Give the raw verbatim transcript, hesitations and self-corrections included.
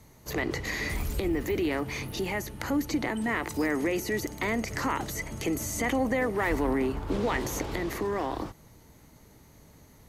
In the video, he has posted a map where racers and cops can settle their rivalry once and for all.